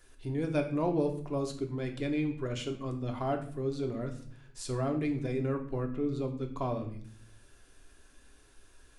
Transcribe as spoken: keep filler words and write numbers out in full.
He knew that no wolf claws could make any impression on the hard frozen earth surrounding the inner portals of the colony.